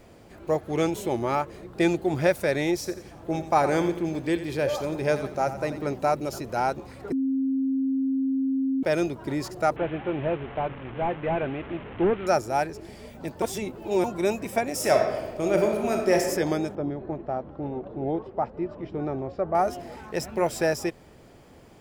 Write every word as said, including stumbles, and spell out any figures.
procurando somar, tendo como referência, como parâmetro, um modelo de gestão de resultados que está implantado na cidade, superando crise, que está apresentando resultados diariamente em todas as áreas. Então, sim, é um grande diferencial. Então, nós vamos manter essa semana também o contato com, com outros partidos que estão na nossa base. Esse processo